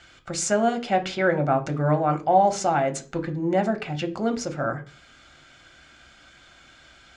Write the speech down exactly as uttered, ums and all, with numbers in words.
Priscilla kept hearing about the girl on all sides, but could never catch a glimpse of her.